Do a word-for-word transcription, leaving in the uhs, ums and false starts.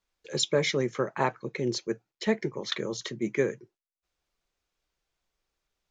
especially for applicants with technical skills, to be good.